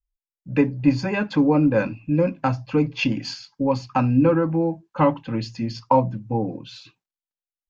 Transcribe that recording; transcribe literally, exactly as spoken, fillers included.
The desire to wander, known as "trek cheese", was a notable characteristic of the Boers.